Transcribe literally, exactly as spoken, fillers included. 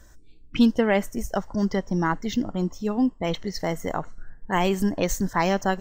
Pinterest ist aufgrund der thematischen Orientierung, beispielsweise auf Reisen, Essen, Feiertage